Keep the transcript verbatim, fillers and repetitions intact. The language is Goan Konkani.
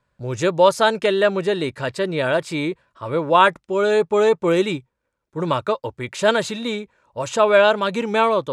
म्हज्या बॉसान केल्ल्या म्हज्या लेखाच्या नियाळाची हांवें वाट पळय पळय पळयली, पूण म्हाका अपेक्षा नाशिल्ली अशा वेळार मागीर मेळ्ळो तो.